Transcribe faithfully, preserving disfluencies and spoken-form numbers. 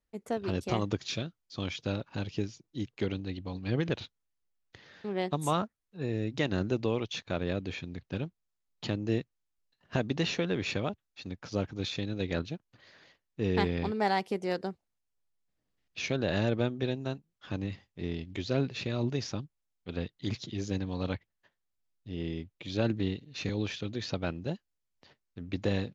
E tabii Hani ki. tanıdıkça sonuçta herkes ilk göründüğü gibi olmayabilir. Evet. Ama e, genelde doğru çıkar ya düşündüklerim. Kendi ha bir de şöyle bir şey var. Şimdi kız arkadaş şeyine de geleceğim. Heh, E, onu merak ediyordum. Şöyle eğer ben birinden hani e, güzel şey aldıysam böyle ilk izlenim olarak e, güzel bir şey oluşturduysa bende bir de